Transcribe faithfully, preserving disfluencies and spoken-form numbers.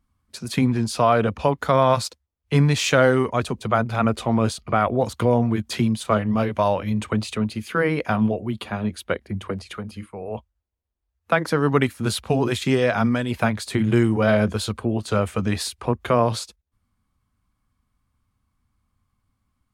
to the Teams Insider podcast. In this show, I talked to Vantana Thomas about what's gone with Teams Phone Mobile in twenty twenty-three and what we can expect in twenty twenty-four. Thanks everybody for the support this year, and many thanks to Lou Ware, the supporter for this podcast.